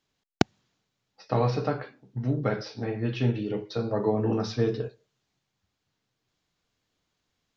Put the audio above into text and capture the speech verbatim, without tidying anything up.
Stala se tak vůbec největším výrobcem vagónů na světě.